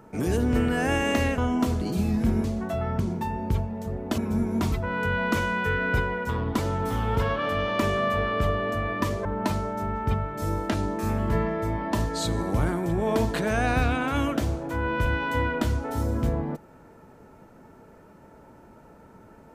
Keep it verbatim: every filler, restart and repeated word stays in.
Midnight on you. So I walk out.